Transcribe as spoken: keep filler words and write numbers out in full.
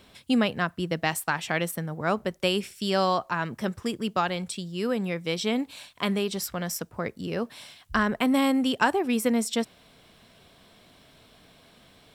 You might not be the best lash artist in the world, but they feel um, completely bought into you and your vision, and they just want to support you. Um, and then the other reason is just